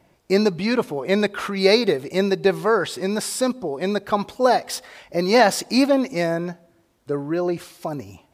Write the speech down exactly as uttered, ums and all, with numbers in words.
in the beautiful, in the creative, in the diverse, in the simple, in the complex, and yes, even in the really funny